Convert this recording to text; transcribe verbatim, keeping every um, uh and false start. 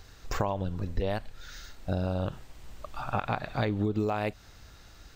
problem with that. uh, I, I would like